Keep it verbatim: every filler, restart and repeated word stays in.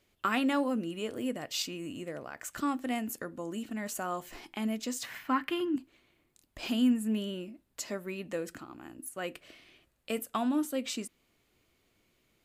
I know immediately that she either lacks confidence or belief in herself, and it just fucking pains me to read those comments. Like, it's almost like she's